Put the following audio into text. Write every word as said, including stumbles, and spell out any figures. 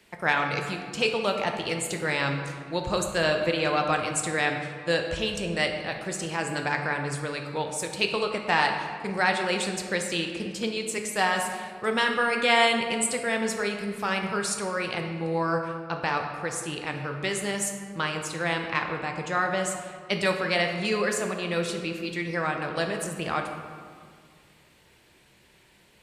background. If you take a look at the Instagram, we'll post the video up on Instagram. The painting that uh, Christy has in the background is really cool. So take a look at that. Congratulations, Christy. Continued success. Remember, again, Instagram is where you can find her story and more about Christy and her business. My Instagram, at Rebecca Jarvis. And don't forget, if you or someone you know should be featured here on No Limits, is the entrepreneur.